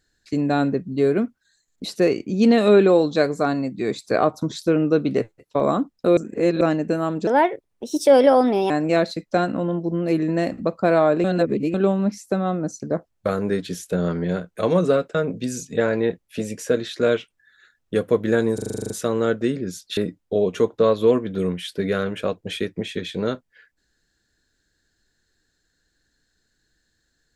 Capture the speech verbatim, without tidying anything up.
Filmden de biliyorum. İşte yine öyle olacak zannediyor işte altmışlarında bile falan. Öyle zanneden amca Diyorlar. Hiç öyle olmuyor yani. yani gerçekten onun bunun eline bakar hale öyle böyle. Öyle olmak istemem mesela. Ben de hiç istemem ya. Ama zaten biz yani fiziksel işler yapabilen insanlar değiliz. Şey, o çok daha zor bir durum işte. Gelmiş altmış yetmiş yaşına